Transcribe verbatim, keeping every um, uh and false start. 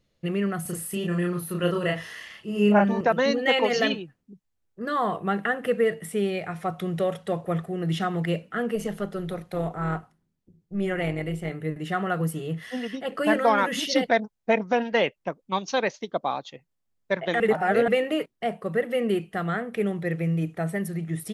nemmeno un assassino né uno stupratore. Ehm, non Gratuitamente è nella... così. No, ma anche per se ha fatto un torto a qualcuno, diciamo che anche se ha fatto un torto a minorenni, ad esempio, diciamola così, Quindi, di- ecco, io non perdona, dici riuscirei. per, per vendetta, non saresti capace. Per Eh, ven- Allora, la vende- ecco, per vendetta, ma anche non per vendetta, senso di giustizia.